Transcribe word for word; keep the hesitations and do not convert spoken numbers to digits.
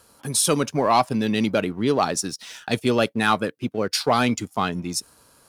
And so much more often than anybody realizes, I feel like now that people are trying to find these